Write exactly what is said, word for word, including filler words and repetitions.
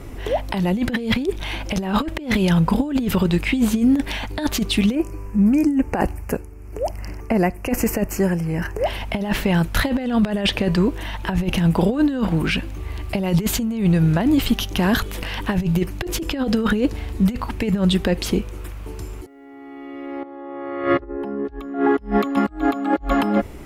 À la librairie, elle a repéré un gros livre de cuisine intitulé « Mille pâtes ». Elle a cassé sa tirelire. Elle a fait un très bel emballage cadeau avec un gros nœud rouge. Elle a dessiné une magnifique carte avec des petits cœurs dorés découpés dans du papier.